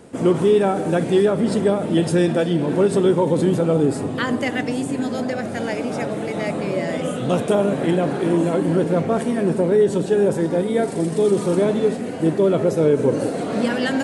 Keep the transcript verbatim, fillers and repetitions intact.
Lo que era la actividad física y el sedentarismo. Por eso lo dejo a José Luis hablar de eso. Antes, rapidísimo, ¿dónde va a estar la grilla completa de actividades? Va a estar en, la, en, la, en nuestra página, en nuestras redes sociales de la Secretaría, con todos los horarios de todas las plazas de deporte. Y hablando